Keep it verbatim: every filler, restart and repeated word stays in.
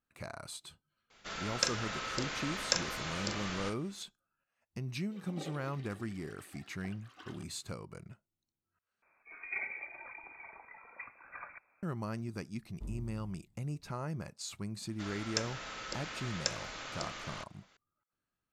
cast. We also heard the Crew Chiefs with Ramblin' Rose, and June Comes Around Every Year featuring Louise Tobin. I remind you that you can email me anytime at swing city radio at gmail dot com.